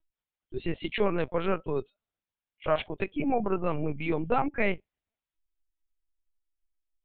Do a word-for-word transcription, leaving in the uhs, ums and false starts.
То есть, если черные пожертвуют шашку таким образом, мы бьем дамкой.